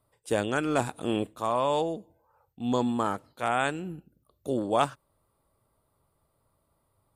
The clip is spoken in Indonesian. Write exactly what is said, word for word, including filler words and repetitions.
Janganlah engkau memakan kuah